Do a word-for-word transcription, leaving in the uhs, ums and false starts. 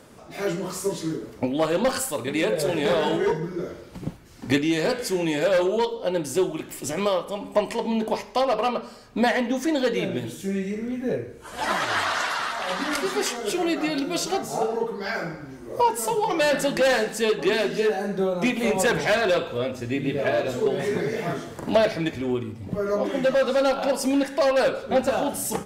الحاج ما خسرش لينا والله ما خسر، قال لي هات توني ها هو، قال لي هات توني ها هو، انا مزوق لك زعما تنطلب منك واحد الطلب راه ما عنده فين غادي يبان. التوني ديال الوداد كيفاش التوني ديال باش غتصورك معاه؟ تصور معاه انت كاع انت كاع دير لي انت بحالك انت دير لي بحالك الله يرحم لك الوالدين. دابا دابا انا طلبت منك طلب انت خذ الصب